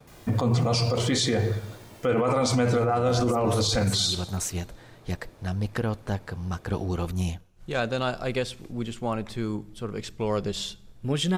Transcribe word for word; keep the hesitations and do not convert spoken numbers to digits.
contra la superfície, però va transmetre dades durant el descens. Na svět, jak na mikro, tak makroúrovni. Yeah, then I, I guess we just wanted to sort of explore this. Možná